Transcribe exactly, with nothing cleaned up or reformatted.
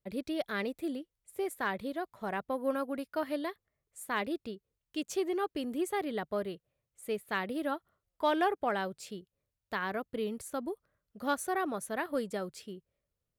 ଶାଢ଼ୀଟି ଆଣିଥିଲି, ସେ ଶାଢ଼ୀର ଖରାପ ଗୁଣଗୁଡ଼ିକ ହେଲା, ଶାଢ଼ୀଟି କିଛିଦିନ ପିନ୍ଧି ସାରିଲା ପରେ ସେ ଶାଢ଼ୀର କଲର୍ ପଳାଉଛି, ତା'ର ପ୍ରିଣ୍ଟ ସବୁ ଘଷରା ମସରା ହୋଇଯାଉଛି ।